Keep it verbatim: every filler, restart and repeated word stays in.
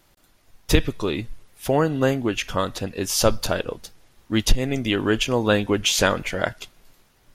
Typically, foreign language content is subtitled, retaining the original language soundtrack.